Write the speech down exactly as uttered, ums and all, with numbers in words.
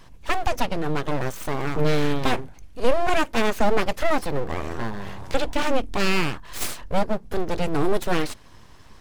현대적인 음악을 넣었어요. 네. 그러니까 인물에 따라서 음악이 틀어지는 거예요. 아. 그렇게 하니까 외국 분들이 너무 좋아하시고